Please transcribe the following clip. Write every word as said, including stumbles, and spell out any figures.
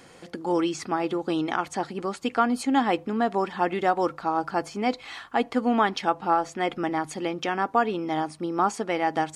Գորիս մայրուղին Արցախի ոստիկանությունը հայտնում է, որ հարյուրավոր քաղաքացիներ, այդ թվում անչափահասներ մնացել են ճանապարհին, նրանց մի մասը վերադարձել